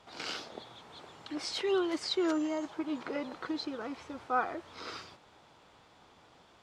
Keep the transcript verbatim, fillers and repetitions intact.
That's true, that's true. He had a pretty good, cushy life so far.